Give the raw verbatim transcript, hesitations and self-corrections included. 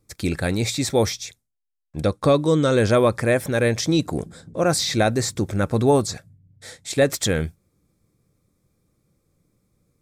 Kilka nieścisłości. Do kogo należała krew na ręczniku oraz ślady stóp na podłodze? Śledczy